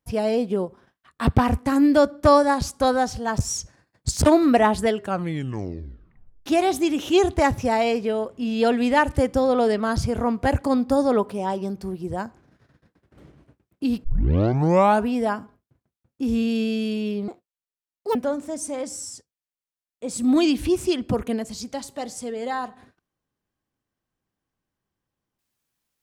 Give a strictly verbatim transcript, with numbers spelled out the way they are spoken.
hacia ello, apartando todas, todas las sombras del camino. Quieres dirigirte hacia ello y olvidarte de todo lo demás y romper con todo lo que hay en tu vida. Y nueva vida. Y entonces es, es muy difícil porque necesitas perseverar.